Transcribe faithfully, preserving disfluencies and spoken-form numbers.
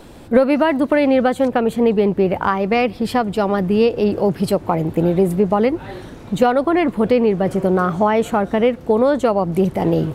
রবিবার দুপুরে নির্বাচন কমিশনে বিএনপির আয় ব্যয়ের হিসাব জমা দিয়ে এই অভিযোগ করেন তিনি। রিজভী বলেন, জনগণের ভোটে নির্বাচিত না হওয়ায় সরকারের কোনো জবাবদিহিতা নেই।